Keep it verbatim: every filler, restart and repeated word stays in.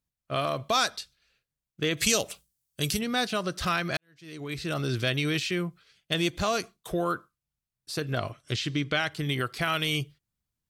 Uh, but they appealed. And can you imagine all the time and energy they wasted on this venue issue? And the appellate court said no, it should be back in New York County.